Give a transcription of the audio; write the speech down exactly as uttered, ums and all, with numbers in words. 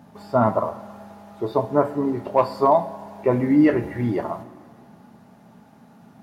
Cindre, soixante-neuf mille trois cents, Caluire et cuire.